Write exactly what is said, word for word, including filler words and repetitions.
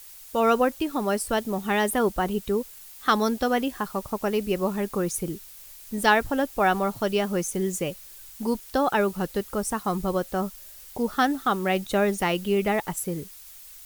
পৰৱৰ্তী সময়ছোৱাত মহাৰাজা উপাধিটো সামন্তবাদী শাসকসকলে ব্যৱহাৰ কৰিছিল, যাৰ ফলত পৰামৰ্শ দিয়া হৈছিল যে গুপ্ত আৰু ঘটোৎকচা সম্ভৱতঃ কুশান সাম্ৰাজ্যৰ জাইগিৰদাৰ আছিল।